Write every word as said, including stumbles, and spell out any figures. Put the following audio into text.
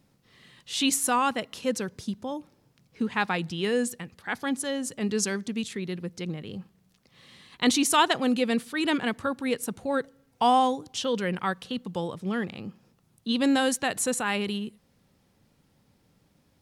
She saw that kids are people who have ideas and preferences and deserve to be treated with dignity. And she saw that when given freedom and appropriate support, all children are capable of learning, even those that society